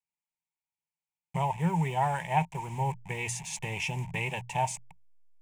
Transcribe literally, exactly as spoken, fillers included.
Well, here we are at the remote base station, beta test